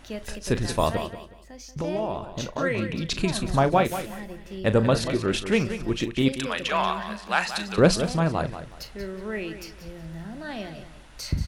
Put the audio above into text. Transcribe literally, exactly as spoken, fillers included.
said his father. The law and argued each case with my wife, and the muscular strength which it gave to my jaw has lasted the rest of my life.